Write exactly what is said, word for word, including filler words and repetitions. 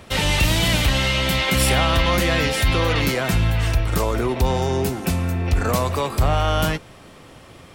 Вся моя історія про любов, про кохання.